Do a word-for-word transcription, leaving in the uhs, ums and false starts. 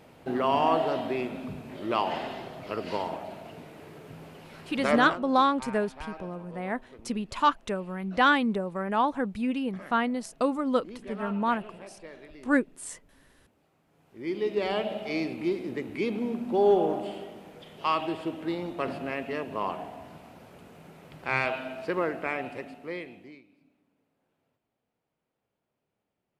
Laws are big law or God. She does not belong to those people over there, to be talked over and dined over and all her beauty and fineness overlooked through their monocles. Brutes. Religion is the given course of the Supreme Personality of God. I have several times explained this.